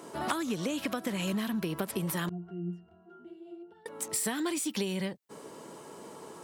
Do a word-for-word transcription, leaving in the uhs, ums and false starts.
Al je lege batterijen naar een B-pad inzamelpunt. Samen recycleren.